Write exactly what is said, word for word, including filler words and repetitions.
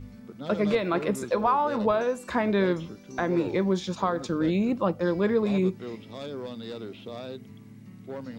Like again, like it's while it was kind of, I mean, it was just hard to read. Like they're literally